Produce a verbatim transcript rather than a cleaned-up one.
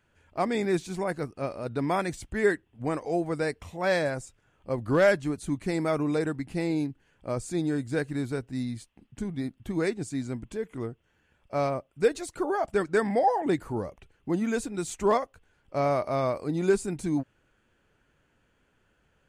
I mean, it's just like a, a, a demonic spirit went over that class of graduates who came out, who later became uh, senior executives at these two two agencies in particular. Uh, they're just corrupt. They're they're morally corrupt. When you listen to Strzok, uh, uh, when you listen to